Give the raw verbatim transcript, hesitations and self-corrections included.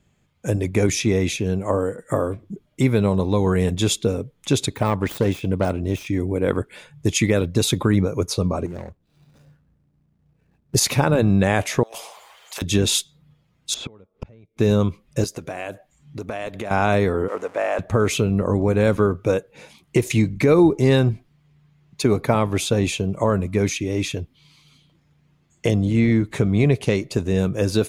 a negotiation or or even on a lower end, just a just a conversation about an issue or whatever that you got a disagreement with somebody on. It's kind of natural to just sort of paint them as the bad the bad guy or, or the bad person or whatever. But if you go in to a conversation or a negotiation and you communicate to them as if